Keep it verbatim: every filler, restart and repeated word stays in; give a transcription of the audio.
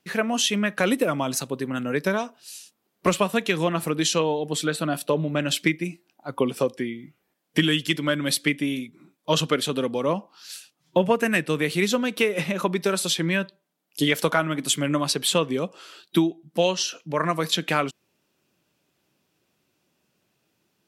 Ήρεμος είμαι καλύτερα μάλιστα από ό,τι ήμουν νωρίτερα. Προσπαθώ και εγώ να φροντίσω, όπως λες, τον εαυτό μου, μένω σπίτι. Ακολουθώ τη, τη λογική του μένουμε σπίτι όσο περισσότερο μπορώ. Οπότε ναι, το διαχειρίζομαι και έχω μπει τώρα στο σημείο, και γι' αυτό κάνουμε και το σημερινό μας επεισόδιο, του πώς μπορώ να βοηθήσω και άλλους.